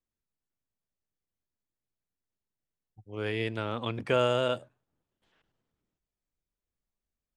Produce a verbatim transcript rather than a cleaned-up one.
वही ना उनका।